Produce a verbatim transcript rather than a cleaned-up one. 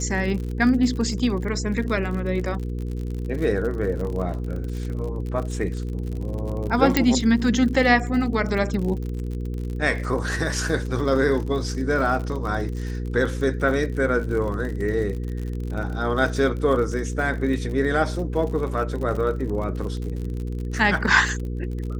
sei. Cambio dispositivo, però sempre quella la modalità. È vero, è vero, guarda, sono pazzesco. Oh, A volte gioco... dici metto giù il telefono, guardo la tivù. Ecco, non l'avevo considerato, ma hai perfettamente ragione che a una certa ora sei stanco e dici mi rilasso un po', cosa faccio? Guardo la tivù, altro schermo. Ecco.